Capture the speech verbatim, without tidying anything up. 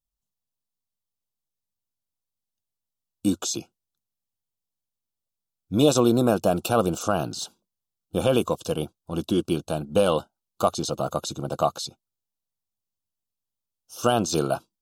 Yksi. Mies oli nimeltään Calvin Franz, ja helikopteri oli tyypiltään Bell kaksisataakaksikymmentäkaksi. Franzilla